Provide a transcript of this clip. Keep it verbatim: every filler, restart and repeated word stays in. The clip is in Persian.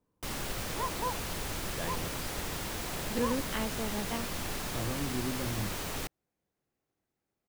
درود عرض ارادت. سلام درود هم.